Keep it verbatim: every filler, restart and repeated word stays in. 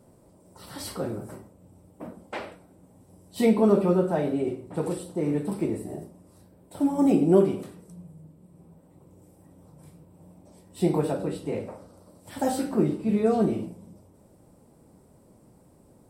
正しくありません。信仰の共同体に属している時ですね、共に祈り、信仰者として正しく生きるように